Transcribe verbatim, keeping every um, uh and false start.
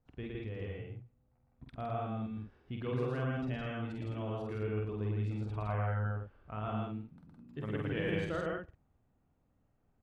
big day. Um, he goes around town, he's doing all this good with the ladies in the tire. Um, if, if, if you start